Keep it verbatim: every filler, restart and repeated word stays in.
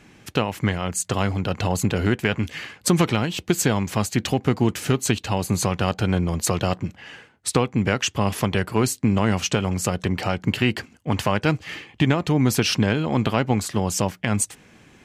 auf mehr als dreihunderttausend erhöht werden. Zum Vergleich, bisher umfasst die Truppe gut vierzigtausend Soldatinnen und Soldaten. Stoltenberg sprach von der größten Neuaufstellung seit dem Kalten Krieg. Und weiter, die NATO müsse schnell und reibungslos auf Ernst